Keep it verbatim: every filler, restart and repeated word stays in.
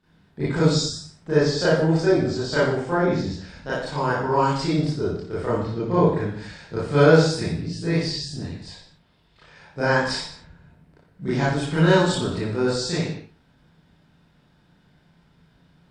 because there's several things, there's several phrases that tie right into the, the front of the book. And the first thing is this, isn't it? That we have this pronouncement in verse six.